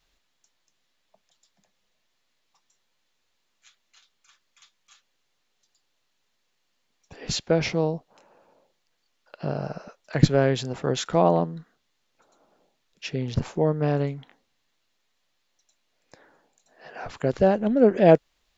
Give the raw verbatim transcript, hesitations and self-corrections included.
A special uh, X values in the first column, change the formatting, and I've got that. I'm going to add